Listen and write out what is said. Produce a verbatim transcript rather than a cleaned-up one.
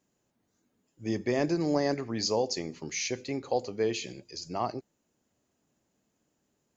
The abandoned land resulting from shifting cultivation is not included